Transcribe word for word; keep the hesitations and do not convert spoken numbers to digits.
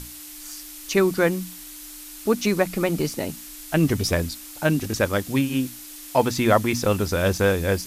children, would you recommend Disney? one hundred percent. one hundred percent. Like we, obviously, we sold as a, as a, as